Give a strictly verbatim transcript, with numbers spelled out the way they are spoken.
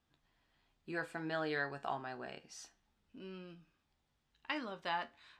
You are familiar with all my ways. Mm. I love that.